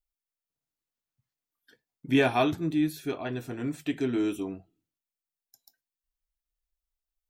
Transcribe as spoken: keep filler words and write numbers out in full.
Wir halten dies für eine vernünftige Lösung.